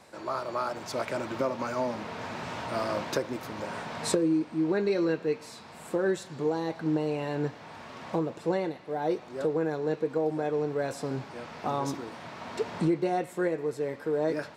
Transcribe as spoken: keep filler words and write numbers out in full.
A lot, a lot, and so I kind of developed my own uh, technique from there. So you, you win the Olympics, first black man on the planet, right? Yep. To win an Olympic gold medal in wrestling. Yep. Um, your dad Fred was there, correct? Yeah.